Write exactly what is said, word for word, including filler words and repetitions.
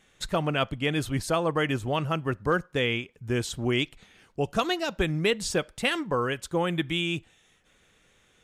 It's coming up again as we celebrate his one hundredth birthday this week. Well, coming up in mid-September, it's going to be